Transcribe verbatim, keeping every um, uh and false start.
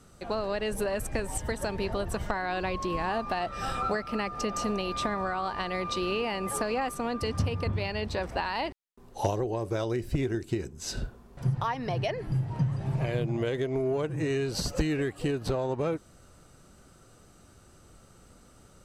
Well, what is this? Because for some people it's a far out idea, but we're connected to nature and we're all energy, and so yeah, someone did take advantage of that. Ottawa Valley Theatre Kids. I'm Megan. And Megan, what is Theatre Kids all about?